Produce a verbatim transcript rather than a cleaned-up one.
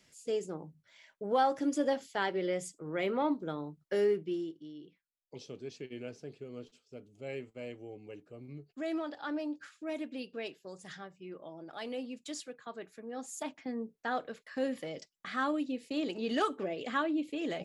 saison. Welcome to the fabulous Raymond Blanc O B E. Enchanté, Sheila. Thank you very much for that very, very warm welcome. Raymond, I'm incredibly grateful to have you on. I know you've just recovered from your second bout of COVID. How are you feeling? You look great. How are you feeling?